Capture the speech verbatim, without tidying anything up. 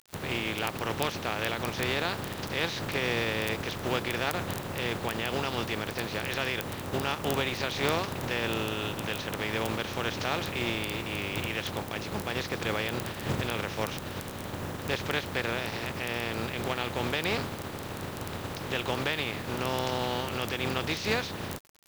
I la proposta de la consellera és que, que es pugui cridar eh, quan hi ha una multiemergència, és a dir, una uberització del, del servei de bombers forestals i, i, i dels companys i companyes que treballen en el reforç. Després, per, en, en quant al conveni, del conveni no, no tenim notícies.